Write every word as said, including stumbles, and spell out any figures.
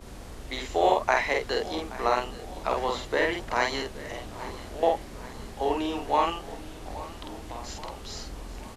Before I had the implant, I was very tired and I walked only one or two bus stops.